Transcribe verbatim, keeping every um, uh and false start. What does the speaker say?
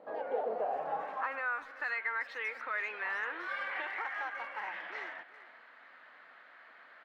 I know, pathetic. I'm actually recording them.